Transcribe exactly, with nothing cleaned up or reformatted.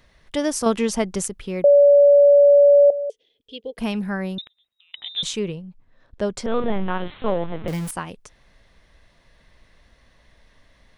After the soldiers had disappeared, people came hurrying, shooting, though till then not a soul had been in sight.